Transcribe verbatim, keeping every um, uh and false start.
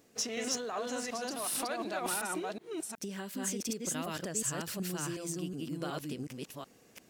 These lautet folgendermaßen. Die H V H T braucht das Hafenmuseum gegenüber auf dem Mittwoch.